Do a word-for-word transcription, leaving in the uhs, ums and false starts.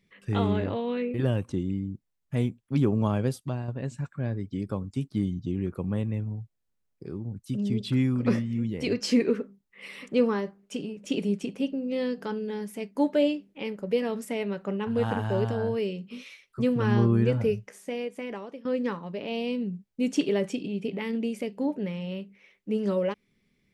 Thì Ôi ôi. ý là chị hay ví dụ ngoài Vespa với ét hát ra thì chị còn chiếc gì chị recommend em không? Kiểu một chiếc chill Ừ, chill đi vui vẻ. chịu chịu. Nhưng mà chị chị thì chị thích ờ, con ờ, xe coupe ấy, em có biết không, xe mà còn năm mươi phân khối À, thôi. cúp Nhưng năm mà mươi đó như hả? thì xe xe đó thì hơi nhỏ với em. Như chị là chị thì đang đi xe coupe nè, đi ngầu lắm.